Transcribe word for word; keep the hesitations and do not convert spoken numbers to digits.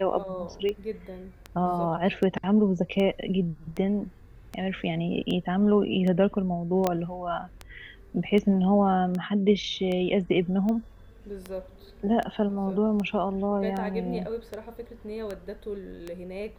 لو أب اه مصري. جدا. اه بالظبط. عرفوا يتعاملوا بذكاء جدا، عرفوا يعني يتعاملوا يتداركوا الموضوع اللي هو بحيث ان هو محدش يأذي ابنهم. بالظبط. لا، بالظبط. فالموضوع ما شاء الله كانت عاجبني يعني. قوي بصراحة فكرة ان هي ودته ل- هناك